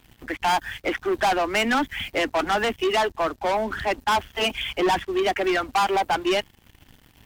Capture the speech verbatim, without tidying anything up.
que está escrutado menos, eh, por no decir Alcorcón, Getafe, en la subida que ha habido en Parla también.